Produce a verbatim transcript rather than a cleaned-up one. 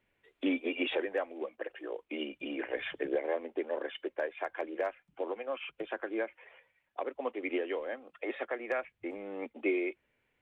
y, y, y se vende a muy buen precio y, y res, realmente no respeta esa calidad, por lo menos esa calidad, a ver cómo te diría yo, ¿eh? esa calidad de